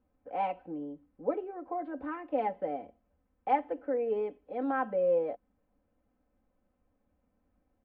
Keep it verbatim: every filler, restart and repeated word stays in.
asked me, where do you record your podcast at? At the crib, in my bed.